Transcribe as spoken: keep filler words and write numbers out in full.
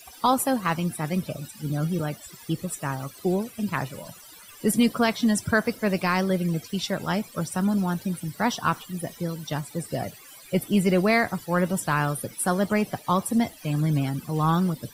Also, having seven kids, we know he likes to keep his style cool and casual. This new collection is perfect for the guy living the t-shirt life or someone wanting some fresh options that feel just as good. It's easy to wear, affordable styles that celebrate the ultimate family man, along with the